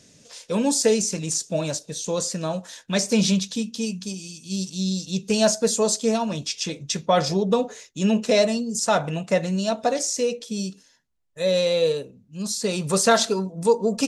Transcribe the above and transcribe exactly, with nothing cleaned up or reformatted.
Eu não sei se ele expõe as pessoas, se não, mas tem gente que, que, que e, e, e tem as pessoas que realmente te- tipo ajudam e não querem, sabe, não querem nem aparecer que é, não sei. Você acha que o, o que